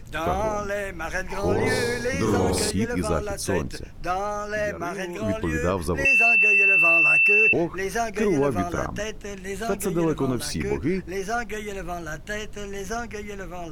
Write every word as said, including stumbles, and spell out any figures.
Dans les маrais de Grandlieu, les orgueils levant la tête. Dans les marais de Grandlieu, les orgueils levant la queue. Les orgueils levant la tête, les orgueils levant la queue. Les orgueils levant la tête, les orgueils levant la